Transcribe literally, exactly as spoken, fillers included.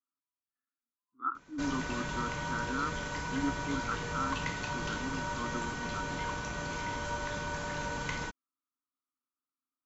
وقتی اون رو بازداشت کردم روی پل از اشک به زمین افتاده و می‌لرزید.